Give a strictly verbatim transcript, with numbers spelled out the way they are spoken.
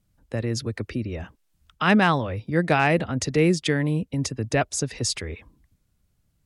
that is Wikipedia. I'm Alloy, your guide on today's journey into the depths of history.